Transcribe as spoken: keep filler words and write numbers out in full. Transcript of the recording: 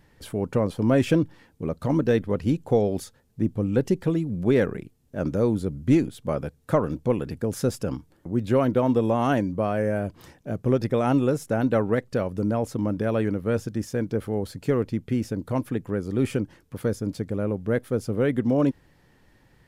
for transformation will accommodate what he calls the politically weary and those abused by the current political system. We're joined on the line by a, a political analyst and director of the Nelson Mandela University Center for Security, Peace and Conflict Resolution, Professor Ntsikelelo Breakfast. A very good morning.